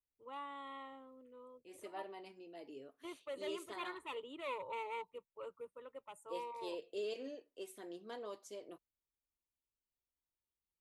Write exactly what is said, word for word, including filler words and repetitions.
Wow, no. Ese ¿cómo? barman es mi marido. Después de Y ahí empezaron a esa, salir o, o, o qué, fue, qué fue lo que pasó. es que él esa misma noche nos